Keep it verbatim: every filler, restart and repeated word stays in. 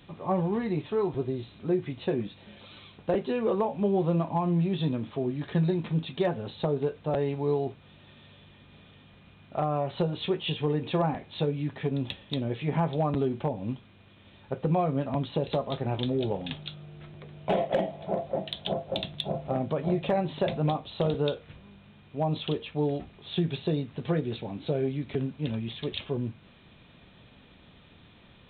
I'm really thrilled with these Loopy twos. They do a lot more than I'm using them for. You can link them together so that they will, uh, so the switches will interact. So you can, you know, if you have one loop on, at the moment I'm set up, I can have them all on. Uh, but you can set them up so that one switch will supersede the previous one. So you can, you know, you switch from